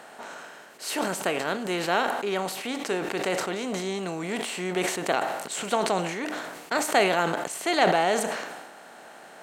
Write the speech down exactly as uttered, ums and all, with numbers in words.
sur Instagram déjà, et ensuite euh, peut-être LinkedIn ou YouTube, et cetera. Sous-entendu, Instagram, c'est la base.